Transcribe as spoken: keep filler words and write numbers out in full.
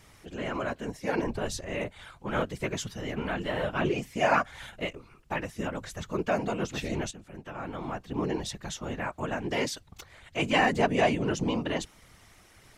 pues le llamó la atención. Entonces, eh, una noticia que sucedía en una aldea de Galicia, eh, parecido a lo que estás contando, los vecinos sí. se enfrentaban a un matrimonio, en ese caso era holandés. Ella ya vio ahí unos mimbres.